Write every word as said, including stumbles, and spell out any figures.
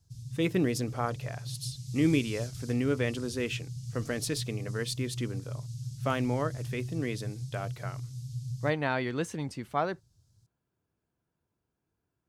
Faith and Reason Podcasts, new media for the new evangelization from Franciscan University of Steubenville. Find more at faith and reason dot com. Right now, you're listening to Father